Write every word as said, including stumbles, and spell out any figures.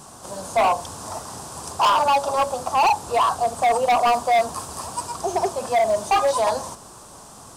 So, um, like an open cut? Yeah, and so we don't want them to get an infection.